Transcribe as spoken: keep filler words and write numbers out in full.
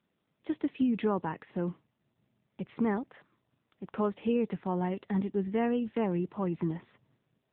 Just a few drawbacks, though. It smelt, it caused hair to fall out, and it was very, very poisonous.